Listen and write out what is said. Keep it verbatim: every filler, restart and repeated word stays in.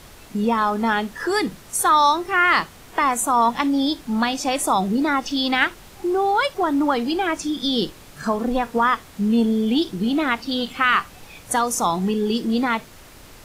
ยาวนานขึ้นสองค่ะแต่สองอันนี้ไม่ใช่สองวินาทีนะน้อยกว่าหน่วยวินาทีอีกเขาเรียกว่ามิลลิวินาทีค่ะเจ้าสองมิลลิวินาที